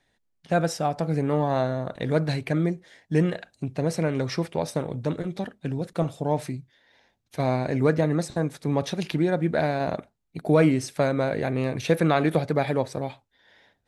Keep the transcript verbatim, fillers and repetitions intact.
لا بس اعتقد ان هو الواد ده هيكمل، لان انت مثلا لو شفته اصلا قدام انتر الواد كان خرافي. فالواد يعني مثلا في الماتشات الكبيره بيبقى كويس، فما يعني أنا شايف ان عقليته هتبقى حلوه بصراحه.